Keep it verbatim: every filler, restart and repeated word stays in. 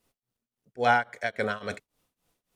Black economic